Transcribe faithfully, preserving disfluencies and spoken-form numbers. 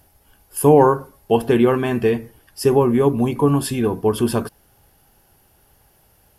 Thor posteriormente se volvió muy conocido por sus actuaciones.